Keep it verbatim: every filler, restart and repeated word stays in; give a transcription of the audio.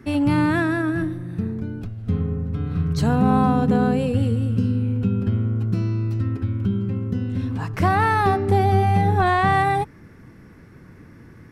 ちょうどいい